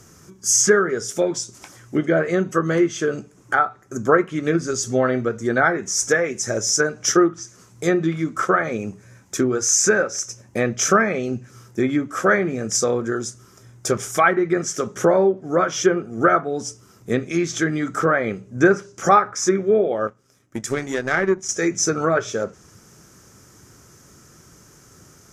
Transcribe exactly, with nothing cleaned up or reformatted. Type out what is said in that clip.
serious, folks. We've got information out, breaking news this morning, but the United States has sent troops into Ukraine to assist and train the Ukrainian soldiers to fight against the pro-Russian rebels in eastern Ukraine. This proxy war between the United States and Russia